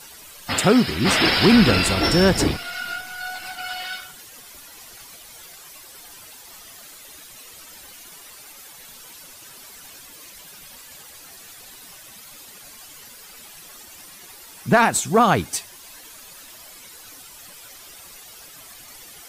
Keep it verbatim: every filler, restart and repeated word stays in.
Toby's windows are dirty. That's right.